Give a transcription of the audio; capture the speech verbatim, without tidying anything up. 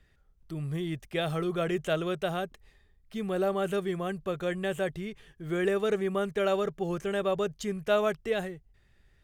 तुम्ही इतक्या हळू गाडी चालवत आहात की मला माझं विमान पकडण्यासाठी वेळेवर विमानतळावर पोहोचण्याबाबत चिंता वाटते आहे.